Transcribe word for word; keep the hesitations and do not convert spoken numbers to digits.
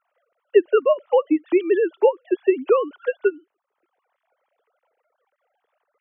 It's about forty-three minutes walk to Saint John's Prison.